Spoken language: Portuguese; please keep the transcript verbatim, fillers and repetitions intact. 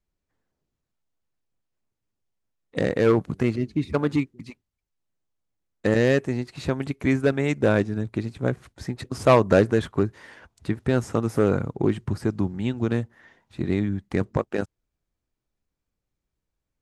É, é o- tem gente que chama de, de- é, tem gente que chama de crise da meia-idade, né? Porque a gente vai sentindo saudade das coisas. Tive pensando essa, hoje por ser domingo, né? Tirei o tempo para pensar.